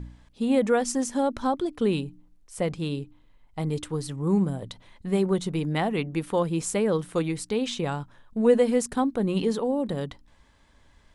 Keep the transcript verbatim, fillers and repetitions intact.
"He addresses her publicly," said he, "and it was rumored they were to be married before he sailed for Eustatia, whither his company is ordered."